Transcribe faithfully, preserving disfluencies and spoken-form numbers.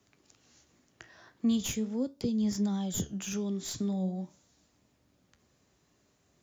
ничего ты не знаешь джон сноу